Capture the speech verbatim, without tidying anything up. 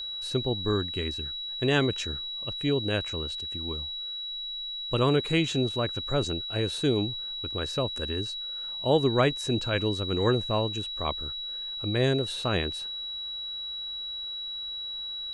simple bird gazer, an amateur, a field naturalist, if you will. But on occasions like the present, I assume, with myself that is, all the rights and titles of an ornithologist proper, a man of science,